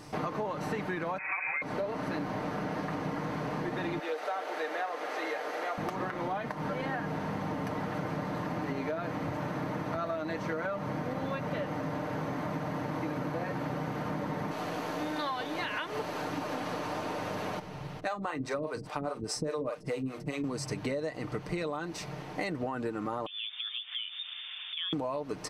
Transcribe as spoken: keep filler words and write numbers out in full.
I'll call it seafood ice scallops, and we better give you a sample there, Mel. I can see your mouth watering away. Yeah. There you go. Ala naturel. Wicked. Give it to Dad. Oh, yum. Our main job as part of the satellite tagging team was to gather and prepare lunch and wind in a marlin. While the